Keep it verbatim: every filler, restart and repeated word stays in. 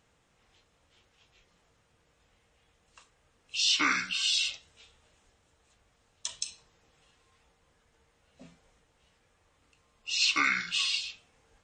Seis. Seis.